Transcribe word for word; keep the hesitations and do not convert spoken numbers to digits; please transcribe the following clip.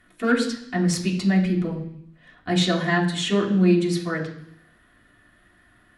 First, I must speak to my people. I shall have to shorten wages for it.